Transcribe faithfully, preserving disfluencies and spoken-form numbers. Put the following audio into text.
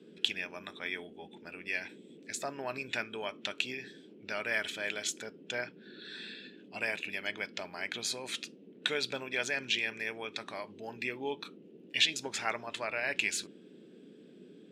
kinél vannak a jogok, mert ugye ezt annó a Nintendo adta ki, de a Rare fejlesztette, a Rare-t ugye megvette a Microsoft, közben ugye az em gé em-nél voltak a Bond jogok, és Xbox háromszázhatvanra elkészült